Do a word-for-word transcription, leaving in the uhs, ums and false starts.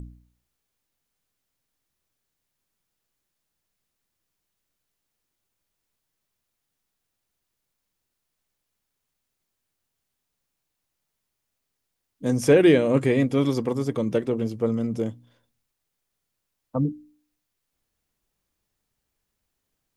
¿En serio? Ok, entonces los soportes de contacto principalmente. A mí-